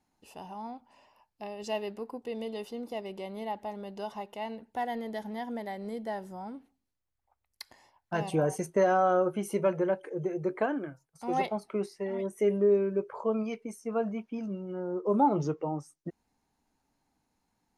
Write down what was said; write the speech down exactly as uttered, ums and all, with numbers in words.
différent. Euh, j'avais beaucoup aimé le film qui avait gagné la Palme d'Or à Cannes, pas l'année dernière, mais l'année d'avant. Ah, tu as Euh, assisté à- au festival de, la, de, de Cannes? Parce que je ouais, pense que c'est c'est le, le premier festival des films euh, au monde, je pense.